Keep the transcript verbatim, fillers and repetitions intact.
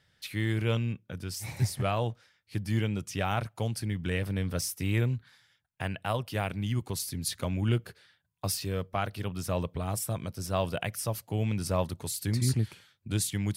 scheuren. Dus het is wel gedurende het jaar continu blijven investeren. En elk jaar nieuwe kostuums. Je kan moeilijk, als je een paar keer op dezelfde plaats staat, met dezelfde acts afkomen, dezelfde kostuums. Tuurlijk. Dus je moet